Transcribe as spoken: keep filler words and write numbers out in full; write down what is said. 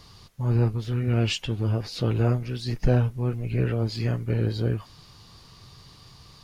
مادربزرگ هشتاد و هفت ساله‌ام روزی ده بار می‌گه راضی‌ام به رضای خدا.